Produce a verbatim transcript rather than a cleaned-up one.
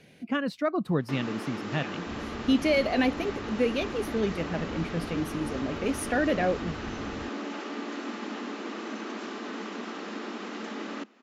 he kind of struggled towards the end of the season, hadn't he? He did, and I think the Yankees really did have an interesting season. Like, they started out